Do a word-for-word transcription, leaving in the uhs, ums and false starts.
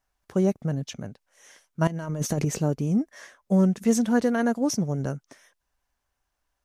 Projektmanagement. Mein Name ist Alice Laudin und wir sind heute in einer großen Runde.